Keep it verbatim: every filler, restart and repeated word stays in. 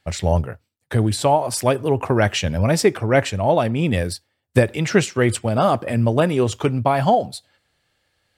much longer. Okay, we saw a slight little correction. And when I say correction, all I mean is that interest rates went up and millennials couldn't buy homes.